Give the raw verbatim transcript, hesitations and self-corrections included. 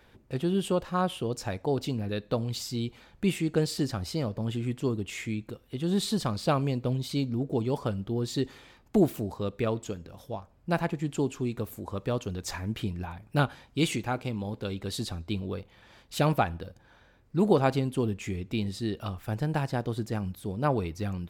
也就是说它所采购进来的东西必须跟市场现有东西去做一个区隔，也就是市场上面东西如果有很多是不符合标准的话，那他就去做出一个符合标准的产品来，那也许他可以谋得一个市场定位。相反的，如果他今天做的决定是呃，反正大家都是这样做，那我也这样